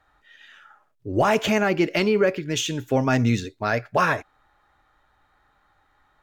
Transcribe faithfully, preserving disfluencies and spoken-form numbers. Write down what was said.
Why can't I get any recognition for my music, Mike? Why?